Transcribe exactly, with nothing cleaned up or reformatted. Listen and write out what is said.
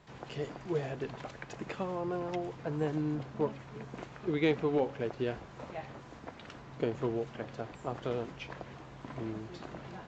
Okay, we're headed back to the car now, and then what? Are we going for a walk later? Yeah. Yeah. Going for a walk later after lunch. And